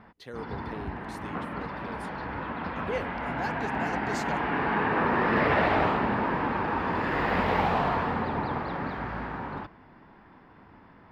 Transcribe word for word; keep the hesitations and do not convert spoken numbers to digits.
terrible pain with stage four cancer. Again, and that, that discussion.